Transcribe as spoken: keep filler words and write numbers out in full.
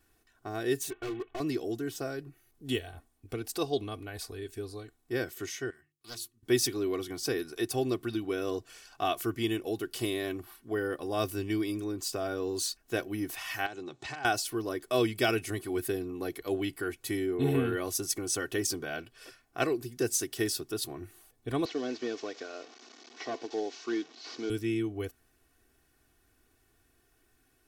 Uh, it's uh, on the older side. Yeah, but it's still holding up nicely, it feels like. Yeah, for sure. That's basically what I was going to say. It's, it's holding up really well uh, for being an older can, where a lot of the New England styles that we've had in the past were like, oh, you got to drink it within like a week or two, mm-hmm. or else it's going to start tasting bad. I don't think that's the case with this one. It almost reminds me of like a tropical fruit smoothie with